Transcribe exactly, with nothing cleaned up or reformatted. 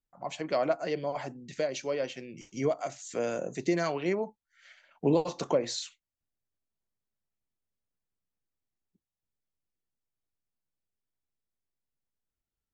ما اعرفش هيرجع ولا لا، يا اما واحد دفاعي شويه عشان يوقف آه، فيتينا وغيره، والضغط كويس.